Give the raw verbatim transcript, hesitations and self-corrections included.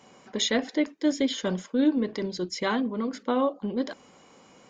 beschäftigte sich schon früh mit dem sozialen Wohnungsbau und mit